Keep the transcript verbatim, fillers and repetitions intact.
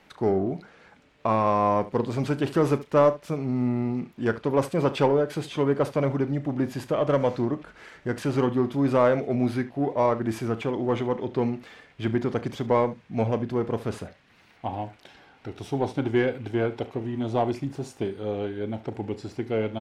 A proto jsem se tě chtěl zeptat, jak to vlastně začalo, jak se z člověka stane hudební publicista a dramaturg, jak se zrodil tvůj zájem o muziku a kdy jsi začal uvažovat o tom, že by to taky třeba mohla být tvoje profese. Aha, tak to jsou vlastně dvě, dvě takové nezávislé cesty. Jednak ta publicistika, jedna